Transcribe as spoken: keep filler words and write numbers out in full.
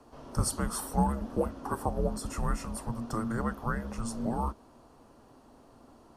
This makes floating point preferable in situations where the dynamic range is lower.